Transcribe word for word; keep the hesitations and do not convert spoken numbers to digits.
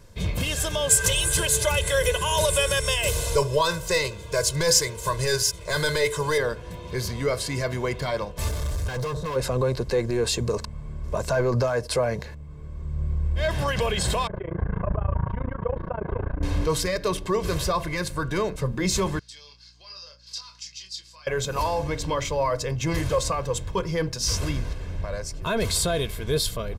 He's the most dangerous striker in all of M M A. The one thing that's missing from his M M A career is the U F C heavyweight title. I don't know if I'm going to take the U F C belt, but I will die trying. Everybody's talking about Junior Dos Santos. Dos Santos proved himself against Werdum. Fabricio Werdum, one of the top jiu-jitsu fighters in all of mixed martial arts, and Junior Dos Santos put him to sleep. I'm excited for this fight.